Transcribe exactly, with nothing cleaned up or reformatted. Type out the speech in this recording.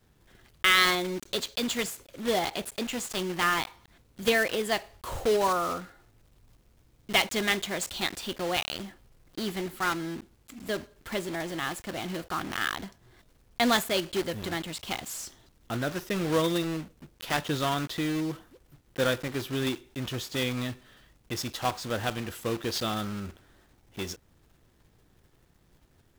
And it's interest it's interesting that there is a core that Dementors can't take away, even from the prisoners in Azkaban who have gone mad, unless they do the yeah. Dementor's kiss. Another thing Rowling catches on to that I think is really interesting is he talks about having to focus on his